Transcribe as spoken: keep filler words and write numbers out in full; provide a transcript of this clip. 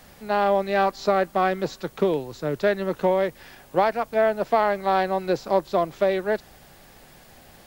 Now on the outside by Mister Cool. So Tony McCoy right up there in the firing line on this odds-on favourite.